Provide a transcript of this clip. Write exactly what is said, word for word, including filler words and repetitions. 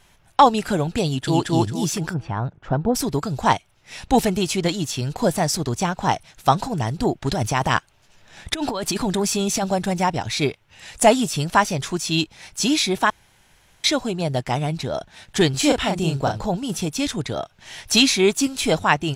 奥密克戎变异株以逆性更强，传播速度更快，部分地区的疫情扩散速度加快，防控难度不断加大。中国疾控中心相关专家表示，在疫情发现初期，及时发社会面的感染者，准确判定管控密切接触者，及时精确划定